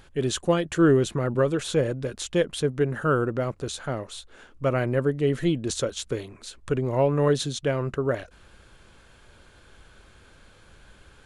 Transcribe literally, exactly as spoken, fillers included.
It is quite true, as my brother said, that steps have been heard about this house, but I never gave heed to such things, putting all noises down to rats.